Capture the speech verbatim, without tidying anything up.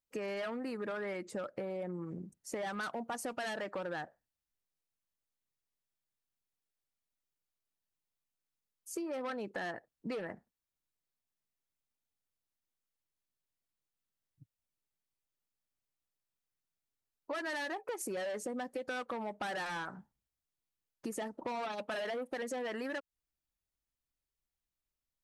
que era un libro, de hecho, em, se llama Un paseo para recordar. Sí, es bonita. Dime. Bueno, la verdad es que sí, a veces más que todo como para, quizás como para ver las diferencias del libro.